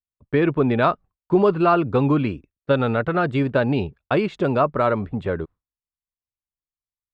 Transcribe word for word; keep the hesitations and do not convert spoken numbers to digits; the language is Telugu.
పేరు పొందిన కుముద్లాల్ గంగూలీ తన నటనా జీవితాన్ని అయిష్టంగా ప్రారంభించాడు.